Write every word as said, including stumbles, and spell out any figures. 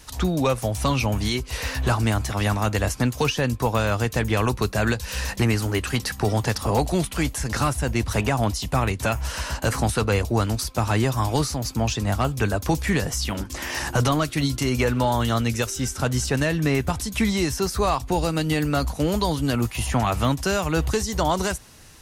tout avant fin janvier. L'armée interviendra dès la semaine prochaine pour rétablir l'eau potable. Les maisons détruites pourront être reconstruites grâce à des prêts garantis par l'État. François Bayrou annonce par ailleurs un recensement général de la population. Dans l'actualité également, il y a un exercice traditionnel mais particulier ce soir pour Emmanuel Macron. Dans une allocution à vingt heures, le président adresse